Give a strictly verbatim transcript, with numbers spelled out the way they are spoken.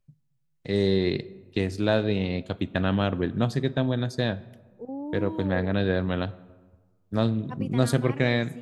eh, que es la de Capitana Marvel. No sé qué tan buena sea, pero pues me dan Uh, ganas de vérmela. No, no Capitana sé por Marvel, qué. sí.